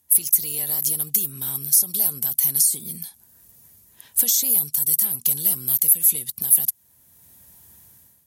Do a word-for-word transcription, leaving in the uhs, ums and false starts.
filtrerad genom dimman som bländat hennes syn. För sent hade tanken lämnat det förflutna för att